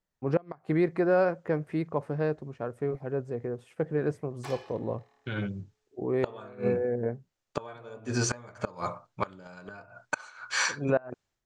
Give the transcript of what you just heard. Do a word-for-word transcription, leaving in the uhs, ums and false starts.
مجمع كبير كده، كان فيه كافيهات ومش عارف ايه وحاجات زي كده، بس مش فاكر الاسم بالظبط والله. امم و طبعا طبعا اتغديتوا سمك طبعا ولا لا؟ لا،